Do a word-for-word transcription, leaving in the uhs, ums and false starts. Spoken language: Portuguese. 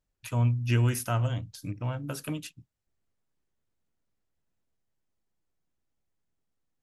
que onde eu estava antes. Então é basicamente